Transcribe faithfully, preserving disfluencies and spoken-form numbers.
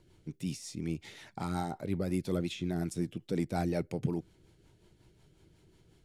tantissimi, ha ribadito la vicinanza di tutta l'Italia al popolo